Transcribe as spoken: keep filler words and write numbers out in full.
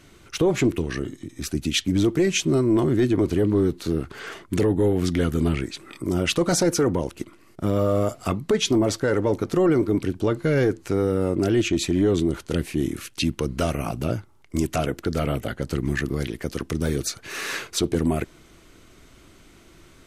Что, в общем, тоже эстетически безупречно, но, видимо, требует другого взгляда на жизнь. Что касается рыбалки. Обычно морская рыбалка троллингом предполагает наличие серьезных трофеев типа дорадо, не та рыбка дорадо, о которой мы уже говорили, которая продается в супермаркете.